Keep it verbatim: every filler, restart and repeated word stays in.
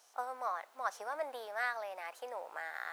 เออหมอหมอคิดว่ามันดีมากเลยนะที่หนูมา